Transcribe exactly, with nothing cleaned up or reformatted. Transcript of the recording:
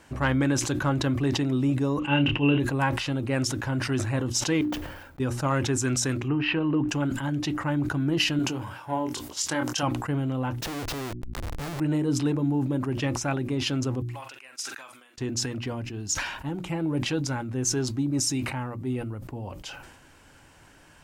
Prime Minister contemplating legal and political action against the country's head of state. The authorities in Saint Lucia look to an anti-crime commission to halt stepped-up criminal activity. Grenada's labor movement rejects allegations of a plot against the government in Saint George's. I'm Ken Richards and this is B B C Caribbean Report.